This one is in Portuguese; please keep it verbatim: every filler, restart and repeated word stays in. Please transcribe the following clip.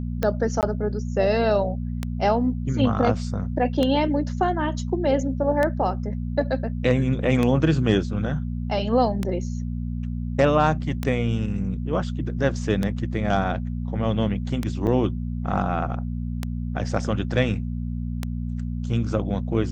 do pessoal da produção. É um, que sim, massa. Pra, pra quem é muito fanático mesmo pelo Harry Potter. É em, é em Londres mesmo, né? É em Londres. É lá que tem, eu acho que deve ser, né? Que tem a, como é o nome? King's Road, a, a estação de trem. Kings alguma coisa.